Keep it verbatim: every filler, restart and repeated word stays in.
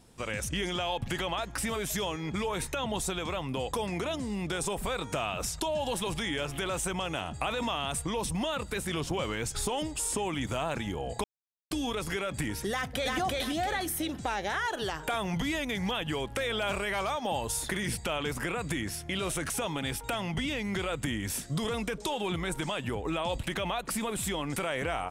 Y en la Óptica Máxima Visión lo estamos celebrando con grandes ofertas todos los días de la semana. Además, los martes y los jueves son solidarios. Coberturas gratis. La que la yo que quiera y sin pagarla. También en mayo te la regalamos. Cristales gratis. Y los exámenes también gratis. Durante todo el mes de mayo, la Óptica Máxima Visión traerá